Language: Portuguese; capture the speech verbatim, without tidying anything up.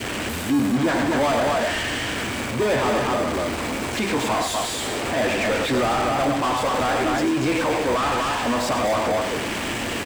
E agora? Deu errado, errado, plano. O que, que eu faço? É, a gente vai precisar dar um passo atrás e recalcular a nossa rota.